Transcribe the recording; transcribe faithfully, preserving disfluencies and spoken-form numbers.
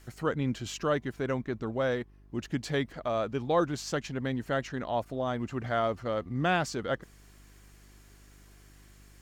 threatening to strike if they don't get their way, which could take uh, the largest section of manufacturing offline, which would have uh, massive economic